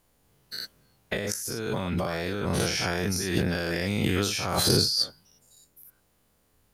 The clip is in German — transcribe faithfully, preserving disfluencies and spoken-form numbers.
Äxte und Beile unterscheiden sich in der Länge ihres Schaftes.